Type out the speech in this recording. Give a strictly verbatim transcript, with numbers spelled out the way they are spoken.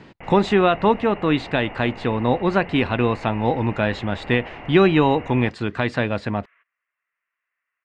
今週は東京都医師会会長の尾崎治夫さんをお迎えしまして、いよいよ今月開催が迫って